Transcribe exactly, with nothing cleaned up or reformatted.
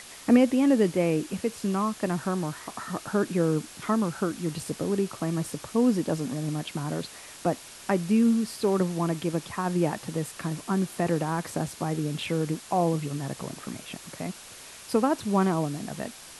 I mean, at the end of the day, if it's not going to harm or hurt your harm or hurt your disability claim, I suppose it doesn't really much matters. But I do sort of want to give a caveat to this kind of unfettered access by the insurer to all of your medical information. Okay, so that's one element of it.